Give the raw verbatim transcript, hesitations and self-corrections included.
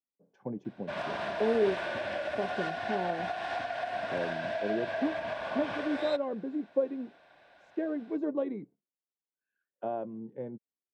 twenty-two point six. Oh, fucking hell. Um, and he goes, "Take the sidearm, busy fighting scary wizard lady." Um, and